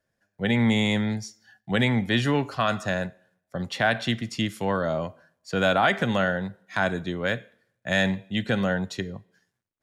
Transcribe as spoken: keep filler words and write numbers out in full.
winning memes, winning visual content from ChatGPT four point oh so that I can learn how to do it and you can learn too.